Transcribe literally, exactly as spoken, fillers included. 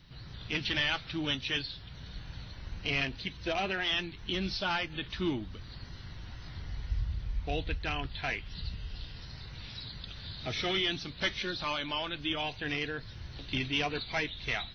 inch and a half, two inches, and keep the other end inside the tube. Bolt it down tight. I'll show you in some pictures how I mounted the alternator to the other pipe cap.